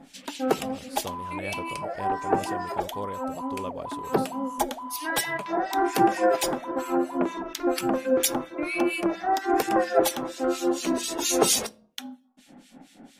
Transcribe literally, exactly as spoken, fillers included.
Se on ihan ehdoton, ehdoton asia, mikä on korjattava tulevaisuudessa.